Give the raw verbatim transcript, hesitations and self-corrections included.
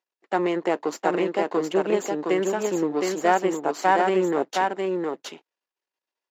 También a Costa Rica con lluvias intensas y nubosidad esta tarde y noche.